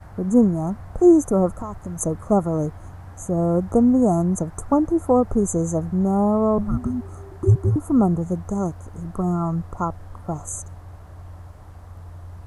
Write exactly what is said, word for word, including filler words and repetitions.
Virginia, pleased to have caught them so cleverly, showed them the ends of twenty-four pieces of narrow ribbon peeping from under the delicately brown top crust.